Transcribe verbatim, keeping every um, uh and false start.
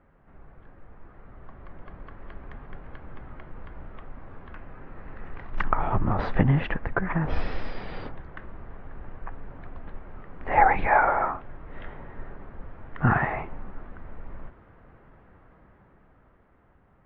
Almost finished with the grass. There we go. My